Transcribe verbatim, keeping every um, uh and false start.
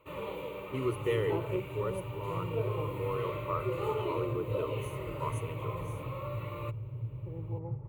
He was buried in Forest Lawn Memorial Park, Hollywood Hills, Los Angeles.